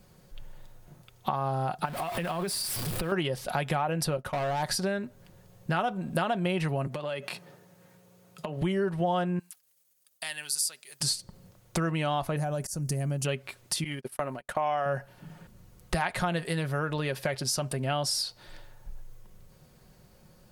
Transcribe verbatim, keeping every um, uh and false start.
Uh, on, on August thirtieth, I got into a car accident. Not a not a major one, but like a weird one, and it was just like it just threw me off. I had like some damage like to the front of my car. That kind of inadvertently affected something else.